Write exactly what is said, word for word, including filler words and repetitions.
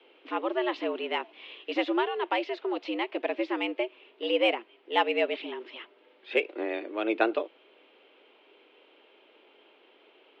a favor de la seguridad y se sumaron a países como China, que precisamente lidera la videovigilancia. Sí, eh, bueno, y tanto.